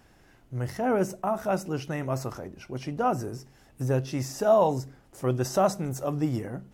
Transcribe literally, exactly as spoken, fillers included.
Mecheres achas l'shnei masar chaydish. What she does is, is that she sells for the sustenance of the year,